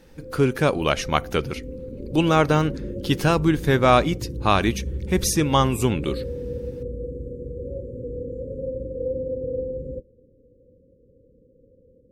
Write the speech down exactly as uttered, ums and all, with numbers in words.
kırka ulaşmaktadır. Bunlardan Kitab-ül Fevaid hariç hepsi manzumdur.